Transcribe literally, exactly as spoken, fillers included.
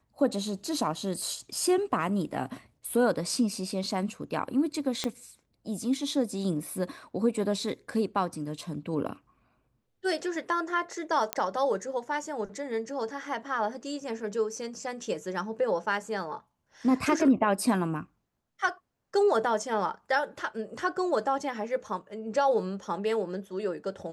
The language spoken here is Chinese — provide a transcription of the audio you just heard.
或者是至少是先把你的所有的信息先删除掉，因为这个是已经是涉及隐私，我会觉得是可以报警的程度了。对，就是当他知道找到我之后，发现我真人之后，他害怕了，他第一件事就先删帖子，然后被我发现了。那他跟你道歉了吗？他跟我道歉了，然后他嗯，他跟我道歉还是旁，你知道我们旁边我们组有一个同